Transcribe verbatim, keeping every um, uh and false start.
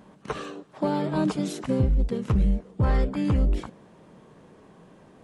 Why aren't you scared of me? Why do you care?